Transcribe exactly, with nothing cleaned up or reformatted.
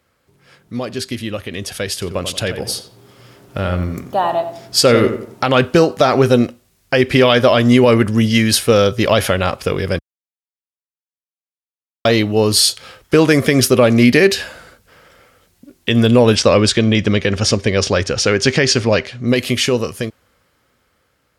It might just give you like an interface to a bunch of tables. Um, Got it. So, and I built that with an A P I that I knew I would reuse for the iPhone app that we eventually. I was building things that I needed in the knowledge that I was going to need them again for something else later. So it's a case of like making sure that things.